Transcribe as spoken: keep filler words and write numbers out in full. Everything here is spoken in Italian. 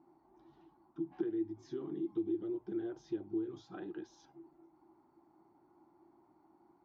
Tutte le edizioni dovevano tenersi a Buenos Aires.